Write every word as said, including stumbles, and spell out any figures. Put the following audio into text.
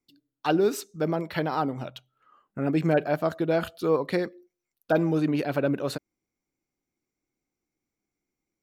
alles, wenn man keine Ahnung hat. Und dann habe ich mir halt einfach gedacht, so, okay, dann muss ich mich einfach damit auseinandersetzen.